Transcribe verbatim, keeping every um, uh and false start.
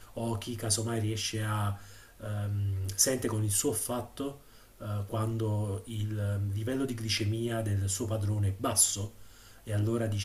o chi casomai riesce a um, sente con il suo affatto uh, quando il livello di glicemia del suo padrone è basso, e allora dice